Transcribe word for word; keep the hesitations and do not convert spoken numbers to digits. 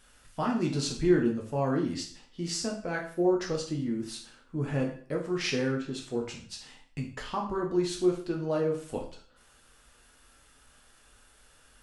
Finally disappeared in the Far East, he sent back four trusty youths who had ever shared his fortunes, incomparably swift and light of foot.